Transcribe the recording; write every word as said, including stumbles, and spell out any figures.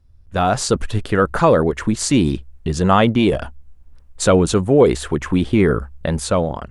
Thus, a particular color which we see is an idea. So is a voice which we hear, and so on.